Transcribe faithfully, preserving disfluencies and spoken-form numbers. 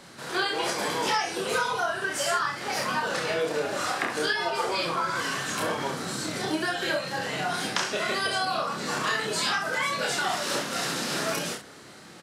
야, 이성이 얼굴 내가 안 되니까 내가 볼게요. 소연씨. 이럴 필요 없잖아요.